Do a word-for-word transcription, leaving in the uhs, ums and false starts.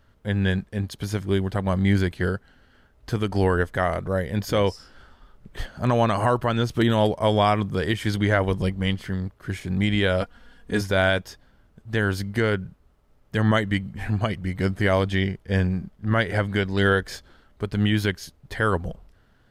and then and specifically we're talking about music here, to the glory of God, right? And so yes. I don't want to harp on this, but you know, a, a lot of the issues we have with like mainstream Christian media is that there's good, there might be there might be good theology and might have good lyrics, but the music's terrible.